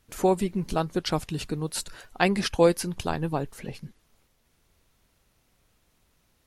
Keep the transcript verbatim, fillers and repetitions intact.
Vorwiegend landwirtschaftlich genutzt, eingestreut sind kleine Waldflächen.